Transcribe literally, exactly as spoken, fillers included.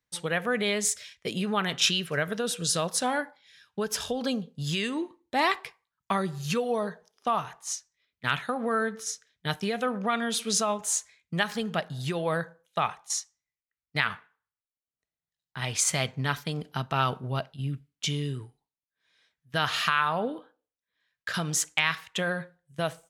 whatever it is that you want to achieve, whatever those results are, what's holding you back are your thoughts, not her words, not the other runner's results, nothing but your thoughts. Now, I said nothing about what you do. The how comes after the